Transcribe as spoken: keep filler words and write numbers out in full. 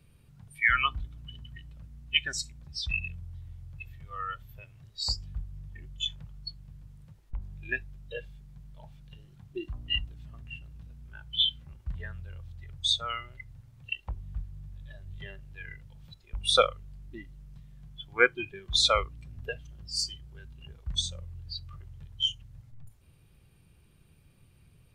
If you're not a complete retard, you can skip this video. If you are a feminist, you cannot. Let f of a b be the function that maps from gender of the observer a and gender of the observed b. So whether the observer can definitely see whether the observer is privileged.